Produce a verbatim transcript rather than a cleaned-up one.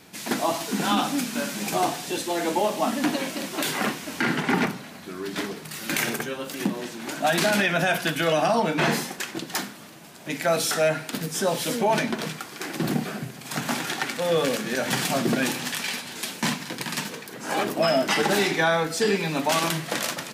Oh, no. Oh, just like I bought one. To redo it. And then drill a few holes in that. No, you don't even have to drill a hole in this because uh, it's self-supporting. Oh, yeah, unbeat. Right, so there you go, it's sitting in the bottom.